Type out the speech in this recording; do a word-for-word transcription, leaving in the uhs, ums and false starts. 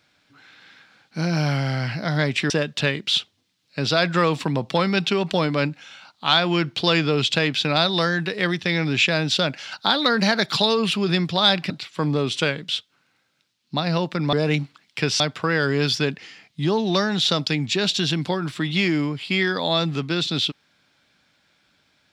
Uh, all right, your set tapes. As I drove from appointment to appointment, I would play those tapes, and I learned everything under the shining sun. I learned how to close with implied from those tapes. My hope and my ready, because my prayer is that you'll learn something just as important for you here on The Business of